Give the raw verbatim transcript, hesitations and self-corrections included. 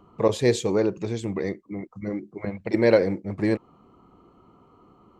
proceso, ver el proceso en, en- en- en primera, en, en primer